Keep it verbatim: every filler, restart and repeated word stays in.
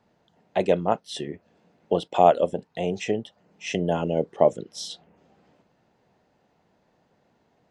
Agematsu was part of an ancient Shinano Province.